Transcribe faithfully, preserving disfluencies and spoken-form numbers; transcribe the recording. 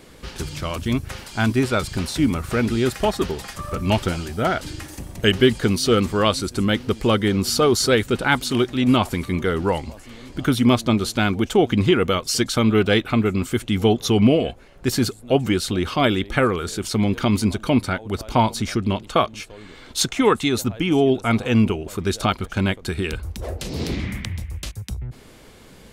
of charging and is as consumer-friendly as possible. But not only that. A big concern for us is to make the plug-in so safe that absolutely nothing can go wrong. Because you must understand, we're talking here about six hundred, eight hundred fifty volts or more. This is obviously highly perilous if someone comes into contact with parts he should not touch. Security is the be-all and end-all for this type of connector here.